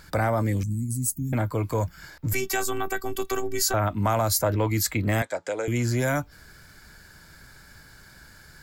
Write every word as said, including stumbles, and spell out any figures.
právami už neexistuje, nakoľko víťazom na takomto trhu by sa mala stať logicky nejaká televízia.